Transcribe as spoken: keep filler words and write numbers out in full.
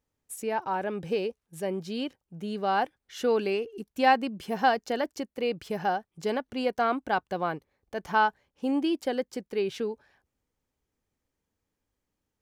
स्य आरम्भे ज़ञ्जीर्, दीवार्, शोले इत्यादिभ्यः चलच्चित्रेभ्यः जनप्रियतां प्राप्तवान्, तथा हिन्दी चलच्चित्रेषु